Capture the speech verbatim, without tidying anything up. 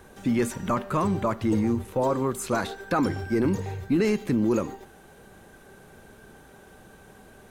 PS dot com dot AU forward slash Tamil எனும் இணையத்தின் மூலம்